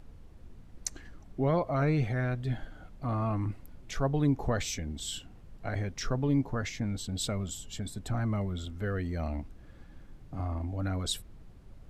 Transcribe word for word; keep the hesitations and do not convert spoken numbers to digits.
Well, I had um, troubling questions. I had troubling questions since I was since the time I was very young. Um, when I was